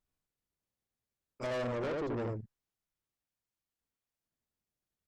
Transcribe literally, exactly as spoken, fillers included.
اه، نبات وجماد.